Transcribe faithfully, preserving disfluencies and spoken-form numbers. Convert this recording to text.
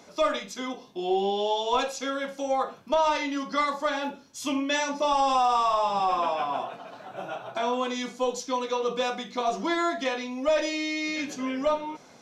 thirty-two. Let's hear it for my new girlfriend, Samantha. And when are you folks gonna go to bed? Because we're getting ready to rum.